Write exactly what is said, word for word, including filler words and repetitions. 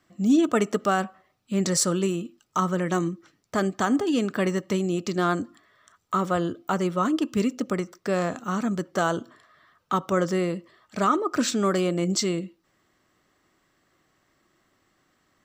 நீயே படித்துப்பார் என்று சொல்லி அவளிடம் தன் தந்தையின் கடிதத்தை நீட்டினான். அவள் அதை வாங்கி பிரித்து படிக்க ஆரம்பித்தாள். அப்பொழுது ராமகிருஷ்ணனுடைய நெஞ்சு